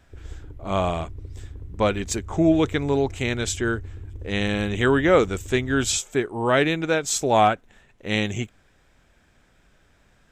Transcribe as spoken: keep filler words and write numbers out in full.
Uh, but it's a cool-looking little canister. And here we go. The fingers fit right into that slot, and he